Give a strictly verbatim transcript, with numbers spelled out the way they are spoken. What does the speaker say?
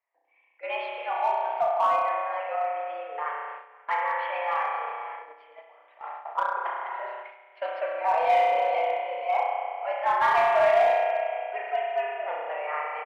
Güneş bile olmasa o aydınlığı görmeliyim ben. Annem şeyler dedi, içinde kurtlar falan anlatır. Tutturmuyor yerine diye. O yüzden ben hep böyle pır pır pır pırımdır yani.